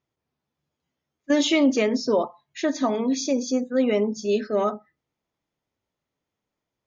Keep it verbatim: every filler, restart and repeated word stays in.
资讯检索是从信息资源集合